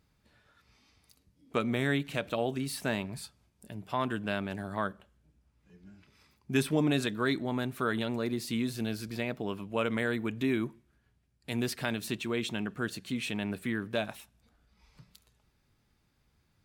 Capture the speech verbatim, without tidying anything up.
But Mary kept all these things and pondered them in her heart. Amen. This woman is a great woman for a young lady to use as an example of what a Mary would do in this kind of situation under persecution and the fear of death.